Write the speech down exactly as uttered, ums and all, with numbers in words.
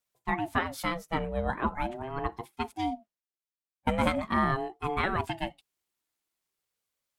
thirty-five cents, then we were outright, we went up to fifty. And then, um, and now I think I